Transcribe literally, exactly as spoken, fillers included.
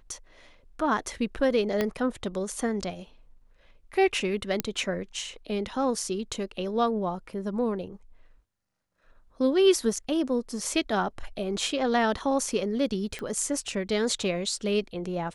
but we put in an uncomfortable Sunday. Gertrude went to church, and Halsey took a long walk in the morning. Louise was able to sit up, and she allowed Halsey and Liddy to assist her downstairs late in the afternoon.